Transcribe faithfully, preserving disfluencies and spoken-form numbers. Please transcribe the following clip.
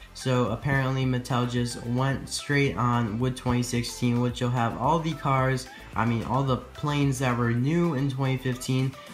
So apparently Mattel just went straight on with twenty sixteen, which will have all the cars, I mean all the planes that were new in twenty fifteen,